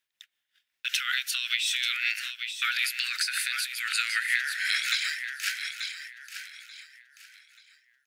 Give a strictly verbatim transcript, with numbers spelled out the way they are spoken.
The targets I'll be shooting are these blocks of fence boards over here.